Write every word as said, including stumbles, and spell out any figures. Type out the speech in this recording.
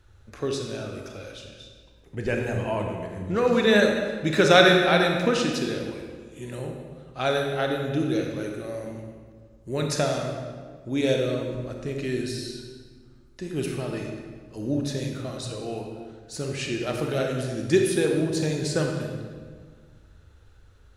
personality clashes. But y'all didn't have an argument. No, we didn't, because I didn't. I didn't push it to that way. You know, I didn't. I didn't do that. Like um, one time we had um, I think is, I think it was probably a Wu-Tang concert or some shit. I forgot. It was either Dipset, Wu-Tang, or something.